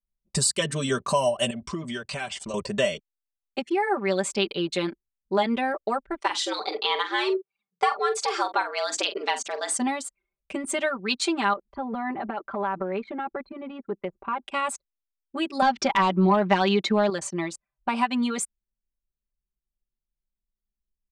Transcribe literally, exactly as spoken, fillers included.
to schedule your call and improve your cash flow today. If you're a real estate agent, lender, or professional in Anaheim that wants to help our real estate investor listeners, consider reaching out to learn about collaboration opportunities with this podcast. We'd love to add more value to our listeners by having you